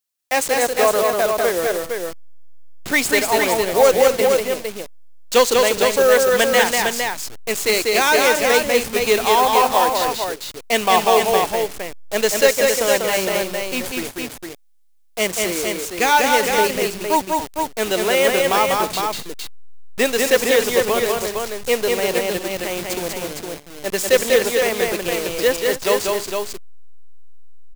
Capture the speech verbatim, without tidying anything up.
Asenath, daughter of Potiphar, priest that only bore them to him. Joseph named him first Manasseh, and said, God has made me forget all my hardship and my whole family. And the second son named Ephraim, and said, God has made me fruitful in the land of my affliction. Then the seven years of abundance in the land of Egypt came to an end, and the seven years of famine began, just as Joseph